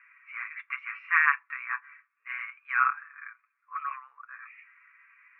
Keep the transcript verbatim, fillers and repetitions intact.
yhteisiä sääntöjä ja on ollut